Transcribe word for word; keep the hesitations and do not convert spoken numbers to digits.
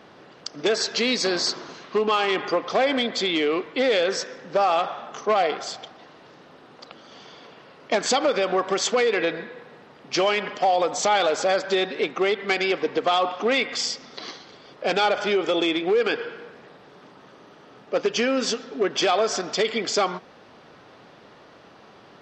This Jesus, whom I am proclaiming to you, is the Christ." And some of them were persuaded and joined Paul and Silas, as did a great many of the devout Greeks, and not a few of the leading women. But the Jews were jealous, and taking some